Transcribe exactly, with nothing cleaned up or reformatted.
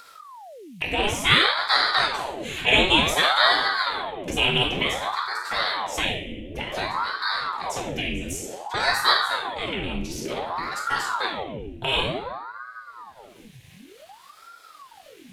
This. I don't like that. Because I'm not the best. Say that. Some things. I don't know, just go. Um.